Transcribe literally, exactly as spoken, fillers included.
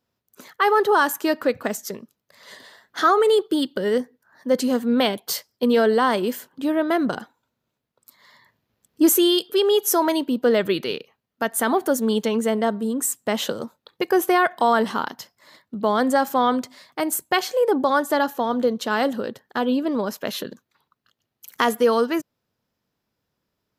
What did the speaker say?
I want to ask you a quick question. How many people that you have met in your life do you remember? You see, we meet so many people every day, but some of those meetings end up being special because they are all heart. Bonds are formed, and especially the bonds that are formed in childhood are even more special, as they always